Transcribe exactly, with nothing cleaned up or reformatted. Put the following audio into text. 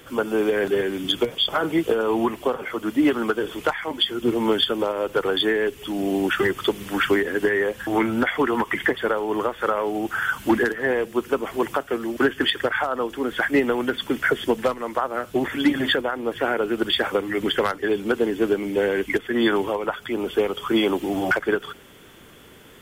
الجبال عندي والقرى الحدوديه من المدارس نتاعهم باش يهدوا لهم ان شاء الله دراجات وشويه كتب وشويه هدايا ونحوا لهم الكسره والغسره والارهاب والذبح والقتل والناس تمشي فرحانه وتونس حنينه والناس الكل تحس متضامنه مع بعضها. وفي الليل ان شاء الله عندنا سهره زاد باش يحضر المجتمع المدني زاد من القصرين وهؤلاء لاحقين سيارات اخرين وحفلات اخرين.